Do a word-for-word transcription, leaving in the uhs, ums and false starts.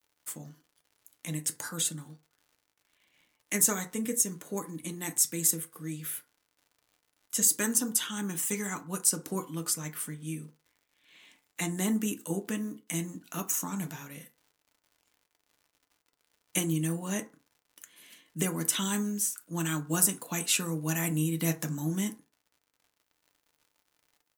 and it's personal. And so I think it's important in that space of grief to spend some time and figure out what support looks like for you, and then be open and upfront about it. And you know what? There were times when I wasn't quite sure what I needed at the moment.